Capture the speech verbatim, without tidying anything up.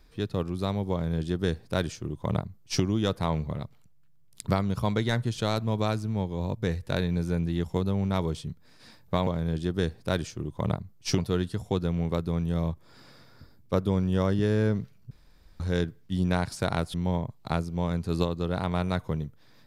تا روزم رو با انرژی بهتری شروع کنم شروع یا تموم کنم. و میخوام بگم که شاید ما بعضی موقع‌ها بهترین زندگی خودمون نباشیم و با انرژی بهتری شروع کنم، چونطوری که خودمون و دنیا و دنیای بی‌نقص از ما از ما انتظار داره عمل نکنیم.